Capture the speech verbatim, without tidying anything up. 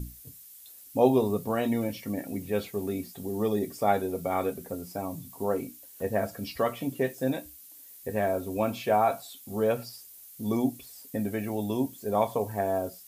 Mogul is a brand new instrument we just released. We're really excited about it because it sounds great. It has construction kits in it. It has one-shots, riffs, loops, individual loops. It also has